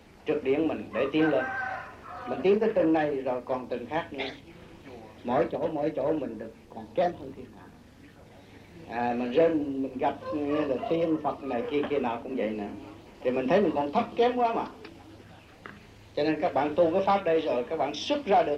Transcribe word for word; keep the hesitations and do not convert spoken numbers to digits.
Trực điện mình để tiến lên. Mình tiến tới từng này rồi còn từng khác nữa. Mỗi chỗ mỗi chỗ mình được còn kém hơn thiên hạ. À, mình lên mình gặp là tiên Phật này kia kia nào cũng vậy nè. Thì mình thấy mình còn thấp kém quá mà. Cho nên các bạn tu cái pháp đây rồi các bạn xuất ra được